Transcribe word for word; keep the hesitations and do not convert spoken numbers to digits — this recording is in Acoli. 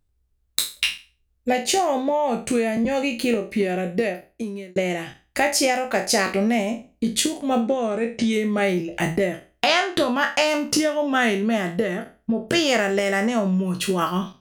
Laco mo otweyo anyogi kilo pyera adek inge lela ka cito ka catone icuk mabore tye mail adek ento ma en tieko mail me adek mupira lelane omuc woko.